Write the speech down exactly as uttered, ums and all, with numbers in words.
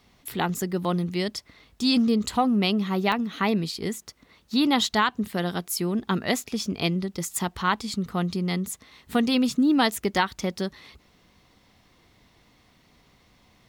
Pflanze gewonnen wird, die in den Tongmeng-Hayang heimisch ist, jener Staatenföderation am östlichen Ende des zapatischen Kontinents, von dem ich niemals gedacht hätte,